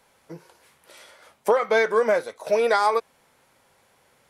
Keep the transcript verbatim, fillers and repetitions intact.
Front bedroom has a queen island.